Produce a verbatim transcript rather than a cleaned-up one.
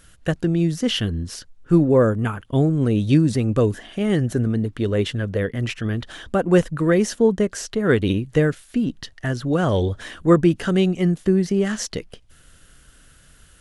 that the musicians, who were not only using both hands in the manipulation of their instrument, but with graceful dexterity their feet as well, were becoming enthusiastic.